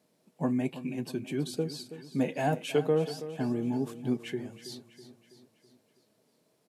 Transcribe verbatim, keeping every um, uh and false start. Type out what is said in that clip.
or making into juices may add sugars and remove nutrients.